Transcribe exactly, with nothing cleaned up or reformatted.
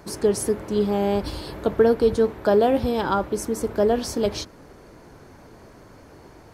Use कर सकती हैं। कपड़ों के जो कलर हैं आप इसमें से कलर सिलेक्शन